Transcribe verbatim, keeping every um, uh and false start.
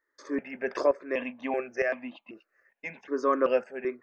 für die betroffene Region sehr wichtig, insbesondere für den